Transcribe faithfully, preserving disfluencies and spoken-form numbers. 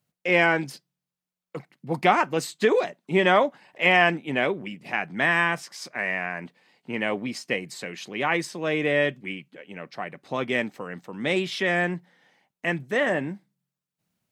and well, God, let's do it, you know? And, you know, we had masks and, you know, we stayed socially isolated. We, you know, tried to plug in for information. And then